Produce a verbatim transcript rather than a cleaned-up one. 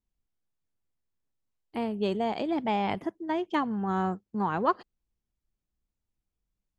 À vậy là ý là bà thích lấy chồng ờ, ngoại quốc.